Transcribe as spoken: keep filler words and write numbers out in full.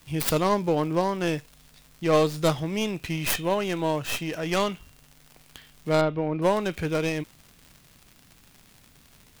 سلام به عنوان یازدهمین پیشوای ما شیعیان و به عنوان پدر